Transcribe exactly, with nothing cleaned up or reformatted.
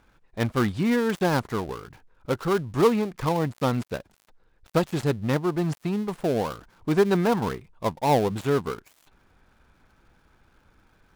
and for years afterward occurred brilliant colored sunsets, such as had never been seen before within the memory of all observers.